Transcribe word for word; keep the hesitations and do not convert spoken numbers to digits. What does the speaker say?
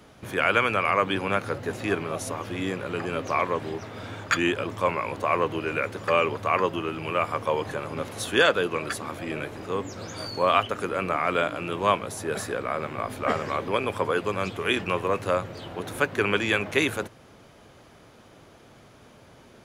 في عالمنا العربي هناك الكثير من الصحفيين الذين تعرضوا للقمع وتعرضوا للاعتقال وتعرضوا للملاحقة، وكان هناك تصفيات أيضا لصحفيين كثر. وأعتقد أن على النظام السياسي العالم في العالم العربي والنخب أيضا أن تعيد نظرتها وتفكر مليا كيف